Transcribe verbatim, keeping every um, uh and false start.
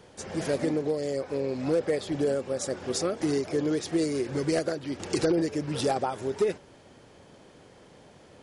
Il fait que nous avons moins perçu de un virgule cinq pour cent et que nous espérons, bien entendu, étant donné que le budget n'a pas voté,